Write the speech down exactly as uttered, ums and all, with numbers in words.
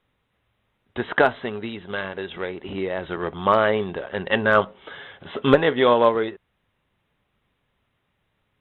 discussing these matters right here as a reminder. And, and now, many of you all already